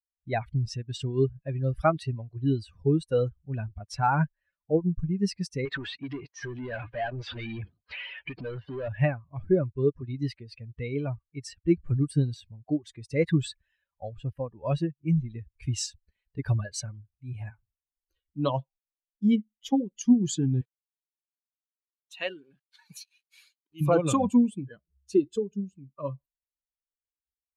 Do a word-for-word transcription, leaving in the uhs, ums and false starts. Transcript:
I aftenens episode er vi nået frem til Mongoliets hovedstad Ulaanbaatar og den politiske status i det tidligere verdensrige. Lyt med videre her og hør om både politiske skandaler, et blik på nutidens mongolske status, og så får du også en lille quiz. Det kommer alt sammen lige her. Nå, i to tusind tallene fra to tusind ja. til to tusind og